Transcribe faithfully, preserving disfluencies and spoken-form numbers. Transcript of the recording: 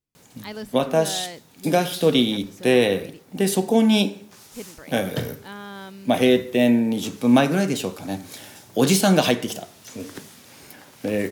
私が一人いて、でそこに、えーまあ、閉店にじゅっぷんまえぐらいでしょうかね、おじさんが入ってきた。で